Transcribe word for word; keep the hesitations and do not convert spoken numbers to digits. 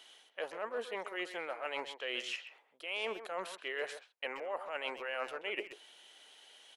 As numbers increase in the hunting stage, game becomes scarce and more hunting grounds are needed.